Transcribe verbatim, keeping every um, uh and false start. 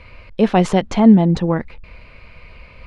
If I set ten men to work,